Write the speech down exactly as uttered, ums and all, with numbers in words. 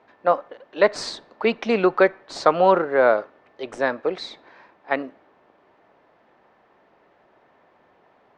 Now, let us quickly look at some more uh, examples, and